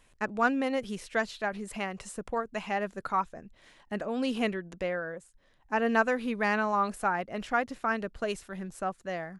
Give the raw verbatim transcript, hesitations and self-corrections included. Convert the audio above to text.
At one minute he stretched out his hand to support the head of the coffin, and only hindered the bearers. At another he ran alongside and tried to find a place for himself there.